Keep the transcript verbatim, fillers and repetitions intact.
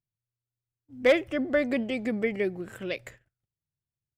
Big, big, big, big, big, click.